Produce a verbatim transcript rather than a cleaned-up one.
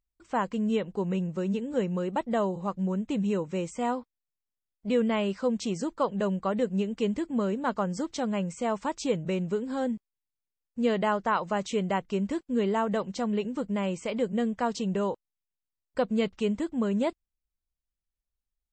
và kinh nghiệm của mình với những người mới bắt đầu hoặc muốn tìm hiểu về ét e o. Điều này không chỉ giúp cộng đồng có được những kiến thức mới mà còn giúp cho ngành ét e o phát triển bền vững hơn. Nhờ đào tạo và truyền đạt kiến thức, người lao động trong lĩnh vực này sẽ được nâng cao trình độ, cập nhật kiến thức mới nhất.